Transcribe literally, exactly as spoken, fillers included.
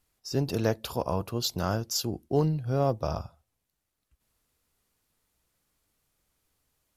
sind Elektroautos nahezu unhörbar.